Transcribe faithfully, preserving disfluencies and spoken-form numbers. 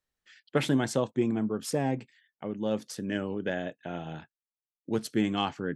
especially myself being a member of SAG, I would love to know that uh, what's being offered